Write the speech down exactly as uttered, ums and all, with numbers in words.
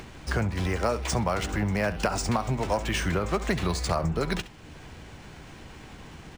Können die Lehrer zum Beispiel mehr das machen, worauf die Schüler wirklich Lust haben? Birgit?